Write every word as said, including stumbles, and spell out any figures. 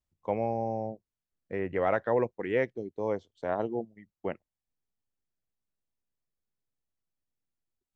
cómo eh, llevar a cabo los proyectos y todo eso. O sea, es algo muy bueno.